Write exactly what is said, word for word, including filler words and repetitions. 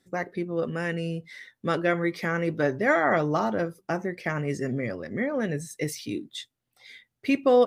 Black people with money, Montgomery County, but there are a lot of other counties in Maryland. Maryland is, is huge. People